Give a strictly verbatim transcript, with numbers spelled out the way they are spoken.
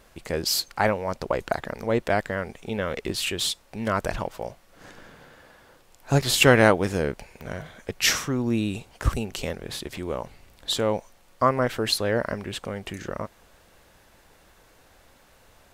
because I don't want the white background. The white background, you know, is just not that helpful. I like to start out with a, a, a truly clean canvas, if you will. So on my first layer, I'm just going to draw